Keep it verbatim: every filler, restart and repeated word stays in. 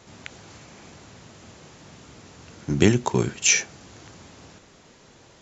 белькович